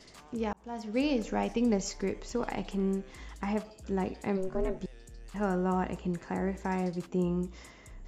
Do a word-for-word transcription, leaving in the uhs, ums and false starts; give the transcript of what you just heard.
Yeah, plus Ray is writing the script, so I can, I have like, I'm gonna be with her a lot. I can clarify everything.